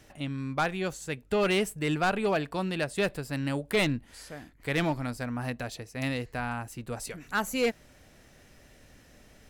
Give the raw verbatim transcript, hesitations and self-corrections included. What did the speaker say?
en varios sectores del barrio Balcón de la ciudad, esto es en Neuquén. Sí. Queremos conocer más detalles ¿eh? de esta situación. Así es.